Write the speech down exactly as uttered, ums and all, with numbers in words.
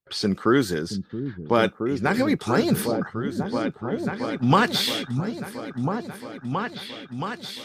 and cruises, and cruises but and cruises, he's not going to be playing for cruises, but he's not going to be much, much, much, much, much.